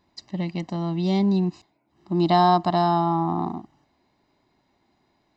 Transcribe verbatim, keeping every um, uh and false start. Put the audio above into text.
Espero que todo bien y con mirada para